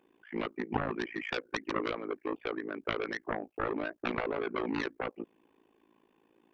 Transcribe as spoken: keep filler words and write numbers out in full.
aproximativ nouăzeci și șapte de kilograme de produse alimentare neconforme, în valoare de o mie patru sute